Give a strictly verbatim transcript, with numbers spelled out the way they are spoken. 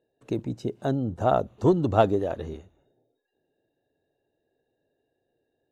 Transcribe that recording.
کے پیچھے اندھا دھند بھاگے جا رہے ہیں۔